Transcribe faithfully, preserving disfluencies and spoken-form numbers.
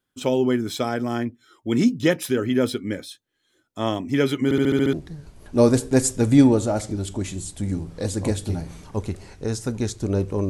It's all the way to the sideline. When he gets there, he doesn't miss. Um, he doesn't miss. No, that's, that's the viewers asking those questions to you as the guest okay. tonight. Okay, as the guest tonight on